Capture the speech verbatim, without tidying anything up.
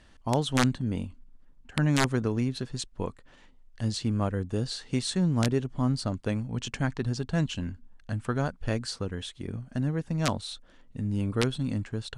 All's one to me." Turning over the leaves of his book as he muttered this, he soon lighted upon something which attracted his attention, and forgot Peg Sliderskew and everything else in the engrossing interest